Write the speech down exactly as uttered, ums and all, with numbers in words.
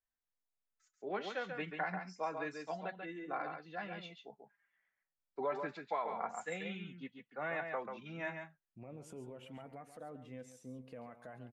Poxa, vem carne, às vezes só um daquele lá a gente já enche, pô. Tu gosta de qual? Acém, de picanha, fraldinha? Mano, eu gosto mais de uma fraldinha assim, que é uma carne